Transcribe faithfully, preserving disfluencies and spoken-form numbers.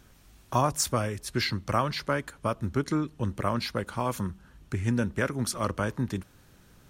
A zwei zwischen Braunschweig-Watenbüttel und Braunschweig Hafen behindern Bergungsarbeiten den